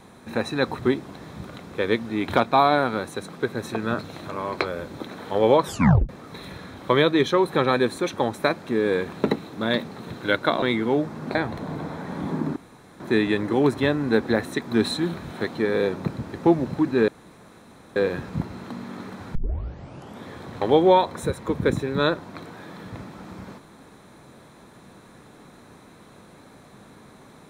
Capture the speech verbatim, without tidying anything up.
facile à couper. Avec des cutters, ça se coupait facilement. Alors, euh, on va voir. Première des choses, quand j'enlève ça, je constate que ben, le corps est gros. Il y a une grosse gaine de plastique dessus. Fait que il n'y a pas beaucoup de... Euh, on va voir, ça se coupe facilement.